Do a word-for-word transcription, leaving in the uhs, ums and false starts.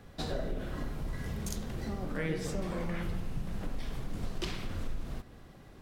study. Praise the Lord.